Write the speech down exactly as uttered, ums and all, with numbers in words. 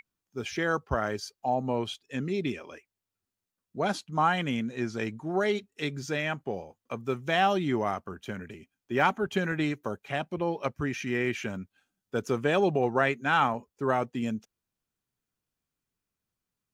the share price almost immediately. West Mining is a great example of the value opportunity, the opportunity for capital appreciation that's available right now throughout the entire